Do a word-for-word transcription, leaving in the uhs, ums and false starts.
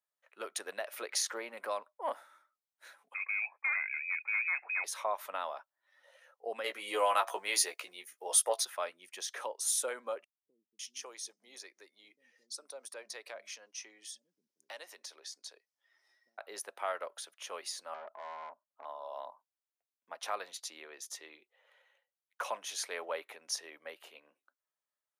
looked at the Netflix screen and gone, oh, it's half an hour. Or maybe you're on Apple Music and you've or Spotify and you've just got so much choice of music that you sometimes don't take action and choose anything to listen to. That is the paradox of choice. And our, our, our, my challenge to you is to consciously awaken to making